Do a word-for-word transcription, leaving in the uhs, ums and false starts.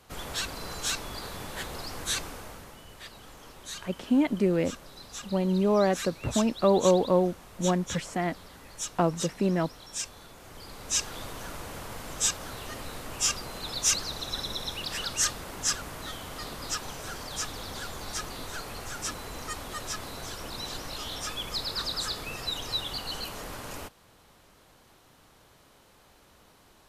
I can't do it when you're at the zero point zero zero zero one percent of the female.